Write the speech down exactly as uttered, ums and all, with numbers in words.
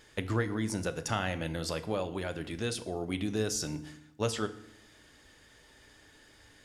had great reasons at the time, and it was like, well, we either do this or we do this, and Lester